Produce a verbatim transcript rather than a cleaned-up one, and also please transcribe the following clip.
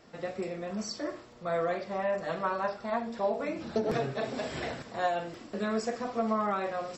Deputy Minister, my right hand and my left hand, Toby. And there was a couple of more items